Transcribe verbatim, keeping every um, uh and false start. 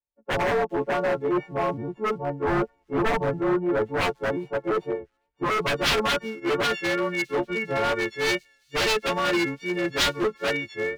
તમારા પોતાના દેશમાં મ્યુચ્યુઅલ ભંડોળ એવા ભંડોળની રજૂઆત કરી શકે છે જે બજારમાંથી એવા શેરોની ચોપડી ધરાવે છે જેને તમારી રૂચિને જાગૃત કરી છે।